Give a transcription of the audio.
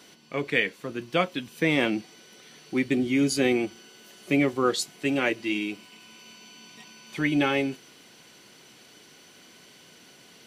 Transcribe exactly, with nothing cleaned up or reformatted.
Okay, for the ducted fan, we've been using Thingiverse ThingID three nine